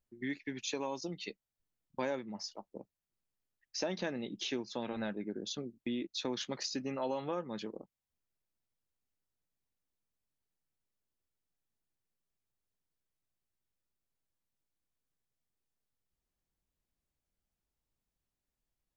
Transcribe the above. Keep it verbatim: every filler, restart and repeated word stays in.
büyük bir bütçe lazım ki. Bayağı bir masraflı. Sen kendini iki yıl sonra nerede görüyorsun? Bir çalışmak istediğin alan var mı acaba?